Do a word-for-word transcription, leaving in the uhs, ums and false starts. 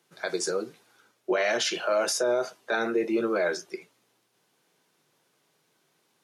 episode where she herself attended university.